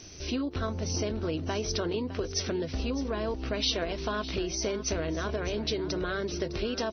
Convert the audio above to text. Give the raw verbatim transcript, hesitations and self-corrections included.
fuel pump assembly based on inputs from the fuel rail pressure F R P sensor and other engine demands. The P